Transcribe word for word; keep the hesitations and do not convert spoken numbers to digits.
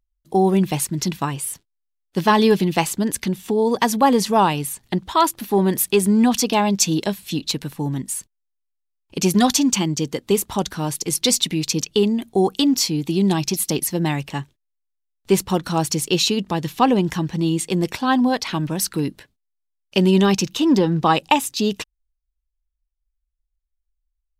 or investment advice. The value of investments can fall as well as rise, and past performance is not a guarantee of future performance. It is not intended that this podcast is distributed in or into the United States of America. This podcast is issued by the following companies in the Kleinwort Hambros Group. In the United Kingdom by S G